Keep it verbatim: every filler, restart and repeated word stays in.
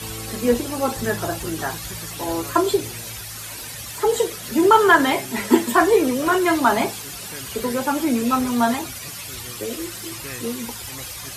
드디어 싱글 버튼을 받았습니다. 어, 삼십, 삼십육만 만에? 삼십육만 명 만에? 구독자 삼십육만 명 만에? 네.